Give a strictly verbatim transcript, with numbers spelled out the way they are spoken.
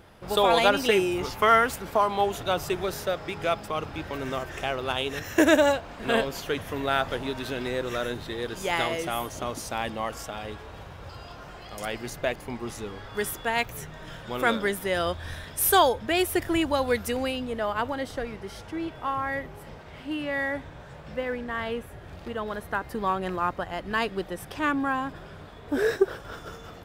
Vou so I gotta say, first and foremost, I gotta say what's up, big up to all the people in North Carolina. You know, straight from Lapa, Rio de Janeiro, Laranjeiras, yes. Downtown, South Side, North Side. All right, respect from Brazil. Respect One from love. Brazil. So basically what we're doing, you know, I want to show you the street art here. Very nice. We don't want to stop too long in Lapa at night with this camera.